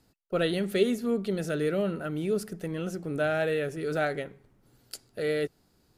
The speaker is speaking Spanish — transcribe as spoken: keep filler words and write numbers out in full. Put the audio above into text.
por ahí en Facebook y me salieron amigos que tenían la secundaria y así, o sea, que... eh,